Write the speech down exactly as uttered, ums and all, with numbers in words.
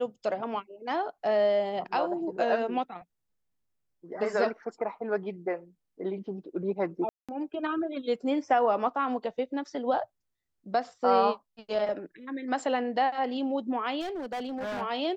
له بطريقه معينه، آه، الله، ده او حلو آه، قوي. مطعم. دي عايزه اقول لك بالظبط. فكره حلوه جدا اللي انت بتقوليها دي. ممكن اعمل الاتنين سوا، مطعم وكافيه في نفس الوقت، بس اه. آه، اعمل مثلا ده ليه مود معين وده ليه مود اه. معين،